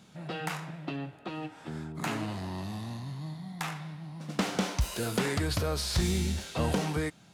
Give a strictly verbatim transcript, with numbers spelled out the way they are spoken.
Der Weg ist das Ziel, auch Umweg.